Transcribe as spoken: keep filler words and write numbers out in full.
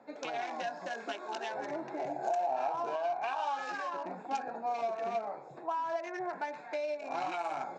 Karen just does like whatever. Okay. Oh, oh, fucking love. Wow, that even hurt my face. Uh,